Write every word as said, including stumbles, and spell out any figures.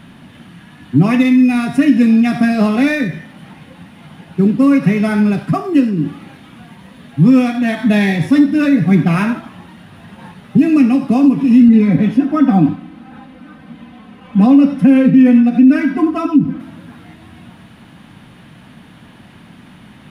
Nói đến uh, xây dựng nhà thờ Hò Lê, chúng tôi thấy rằng là không những vừa đẹp đẽ xanh tươi hoành tráng, nhưng mà nó có một cái ý nghĩa hết sức quan trọng. Đó là thể hiện là cái nơi trung tâm